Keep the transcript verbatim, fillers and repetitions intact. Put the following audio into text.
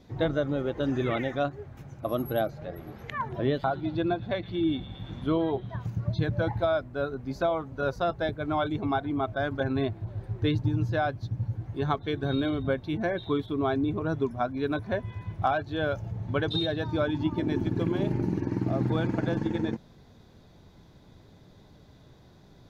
Hector दर में वेतन दिलवाने का अपन प्रयास करेंगे। और ये आश्चर्यजनक है कि जो क्षेत्र का दिशा और दशा तय करने वाली हमारी माताएं बहनें तेईस दिन से आज यहाँ पे धरने में बैठी है, कोई सुनवाई नहीं हो रहा है, दुर्भाग्यजनक है। आज बड़े भैया अजय तिवारी जी के नेतृत्व में, गोविंद पटेल जी के नेतृत्व